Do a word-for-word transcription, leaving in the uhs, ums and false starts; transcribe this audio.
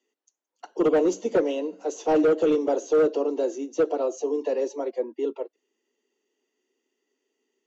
Urbanísticament, es fa allò que l'inversor de torn desitja per al seu interès mercantil particular.